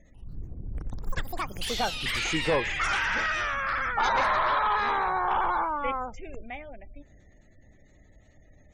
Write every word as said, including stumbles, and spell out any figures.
It's a seagull. It's a seagull. There's two, male and a female.